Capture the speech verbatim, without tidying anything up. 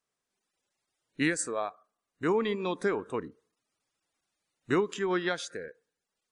イエスは病人の手を取り、病気を癒して